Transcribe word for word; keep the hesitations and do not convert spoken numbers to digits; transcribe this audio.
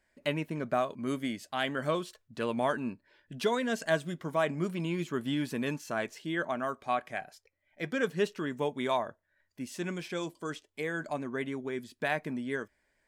Anything about movies. I'm your host, Dylan Martin. Join us as we provide movie news, reviews, and insights here on our podcast. A bit of history of what we are. The Cinema Show first aired on the radio waves back in the year